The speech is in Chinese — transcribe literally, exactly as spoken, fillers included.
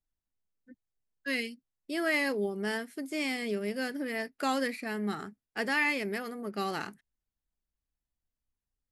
对，因为我们附近有一个特别高的山嘛，啊，当然也没有那么高啦。